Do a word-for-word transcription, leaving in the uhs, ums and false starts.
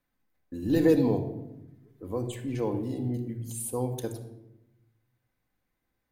L'événement, vingt-huit janvier mille huit cent quatre.